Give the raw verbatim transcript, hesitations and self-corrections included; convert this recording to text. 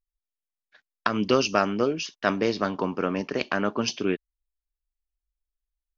Ambdós bàndols també es van comprometre a no construir res.